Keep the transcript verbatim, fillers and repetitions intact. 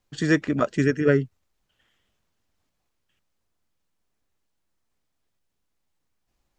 चीजें चीजें थी भाई।